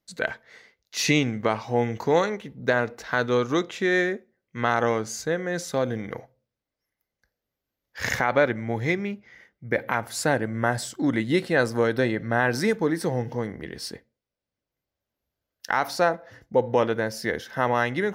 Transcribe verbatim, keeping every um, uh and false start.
چین و هنگ کنگ در تدارک مراسم سال نو. خبر مهمی به افسر مسئول یکی از واحدهای مرزی پلیس هنگ کنگ میرسه. افسر با بالادستیاش هماهنگی میکنه